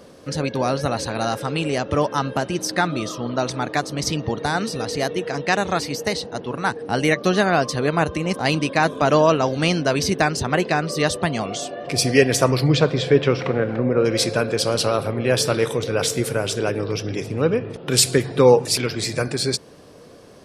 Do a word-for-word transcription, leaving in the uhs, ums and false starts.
habituals de la Sagrada Família, però amb petits canvis. Un dels mercats més importants, l'asiàtic, encara resisteix a tornar. El director general Xavier Martínez ha indicat, però, l'augment de visitants americans i espanyols. Que si bien estamos muy satisfechos con el número de visitantes a la Sagrada Familia, está lejos de las cifras del año dos mil diecinueve. Respecto a si los visitantes